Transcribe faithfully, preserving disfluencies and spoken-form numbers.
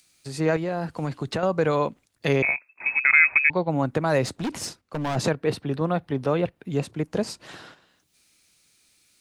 sé si habías como escuchado, pero eh, un poco como en tema de splits, como hacer Split uno, Split dos y, y Split tres.